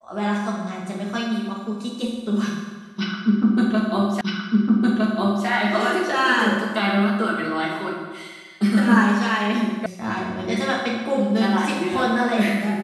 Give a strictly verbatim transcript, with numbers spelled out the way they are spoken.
เวลาส่งงานจะไม่ค่อยมีเพราะครูขี้เกียจตรวจ อ๋อใช่ อ๋อใช่ เพราะว่าถ้าใช่ ขี้เกียจตรวจก็กลายเป็นว่าตรวจเป็นร้อยคน ใช่ ๆ ใช่ มันก็จะแบบเป็นกลุ่มหนึ่ง ฉลาด สิบ เลื ค อก น อะไรอย่างเงี้ย